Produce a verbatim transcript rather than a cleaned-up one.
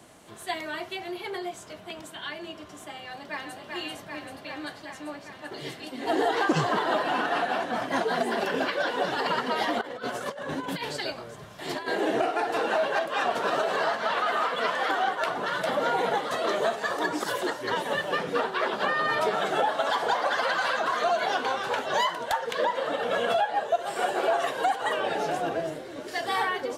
So I've given him a list of things that I needed to say on the grounds that he is proven to be a much less moist public speaker. Essentially moist. But there are just